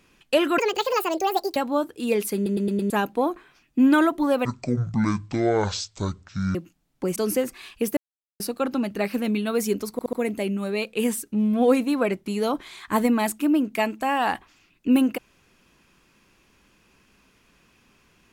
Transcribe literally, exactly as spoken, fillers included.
El cortometraje de las aventuras de Ichabod y el señor Sapo no lo pude ver completo hasta que... Pues entonces, este cortometraje de mil novecientos cuarenta y nueve es muy divertido. Además que me encanta... Me encanta